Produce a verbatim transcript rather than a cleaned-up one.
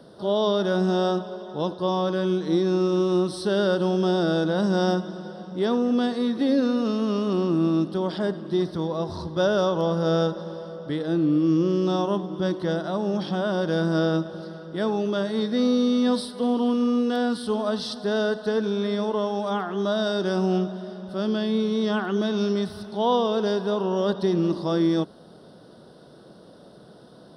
قالها وقال الإنسان ما لها يومئذ تحدث أخبارها بأن ربك أوحى لها يومئذ يصدر الناس أشتاتا ليروا أعمالهم فمن يعمل مثقال ذرة خيرا